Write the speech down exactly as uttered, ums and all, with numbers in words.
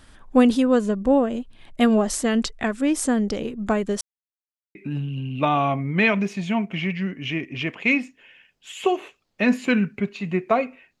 when he was a boy and was sent every Sunday by the La meilleure décision que j'ai dû, j'ai, j'ai prise, sauf un seul petit détail,